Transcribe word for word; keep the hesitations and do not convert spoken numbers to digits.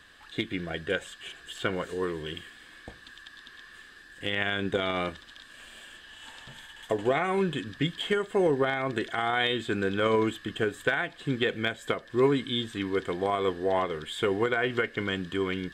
keeping my desk somewhat orderly. And uh, around, be careful around the eyes and the nose, because that can get messed up really easy with a lot of water. So what I recommend doing